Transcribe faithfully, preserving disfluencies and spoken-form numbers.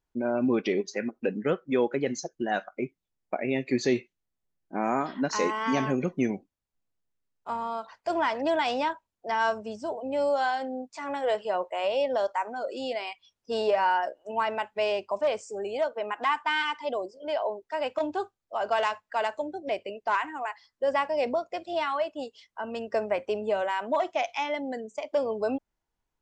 ờ, mười triệu sẽ mặc định rớt vô cái danh sách là phải phải quy xê. Đó, nó sẽ nhanh À, hơn rất nhiều. ờ, tức là như này nhá. À, ví dụ như ờ, Trang đang được hiểu cái L tám N I này thì ờ, ngoài mặt về có thể xử lý được về mặt data, thay đổi dữ liệu, các cái công thức gọi gọi là gọi là công thức để tính toán hoặc là đưa ra các cái bước tiếp theo ấy, thì ờ, mình cần phải tìm hiểu là mỗi cái element sẽ tương ứng với